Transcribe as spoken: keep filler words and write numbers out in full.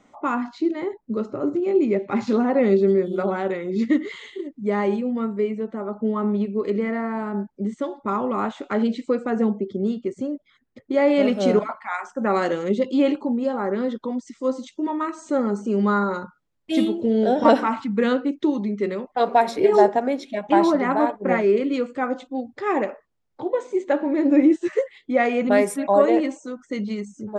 parte, né, gostosinha ali, a parte laranja mesmo, da laranja. E aí, uma vez eu tava com um amigo, ele era de São Paulo, acho. A gente foi fazer um piquenique, assim, e aí ele tirou a Aham. casca da laranja e ele comia a laranja como se fosse tipo uma maçã, assim, uma. Tipo, Sim, com, com a aham. parte branca e tudo, entendeu? A parte, E eu, exatamente, que é a eu parte do olhava bago, pra né? ele e eu ficava tipo, cara, como assim você tá comendo isso? E aí ele me Mas explicou olha, isso que você disse.